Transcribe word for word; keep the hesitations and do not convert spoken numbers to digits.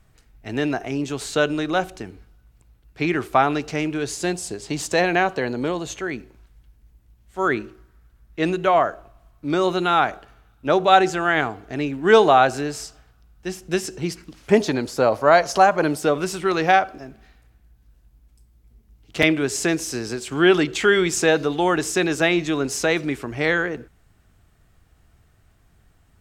And then the angel suddenly left him. Peter finally came to his senses. He's standing out there in the middle of the street, free, in the dark, middle of the night. Nobody's around. And he realizes, this, this, he's pinching himself, right? Slapping himself. This is really happening. He came to his senses. It's really true, he said. The Lord has sent his angel and saved me from Herod.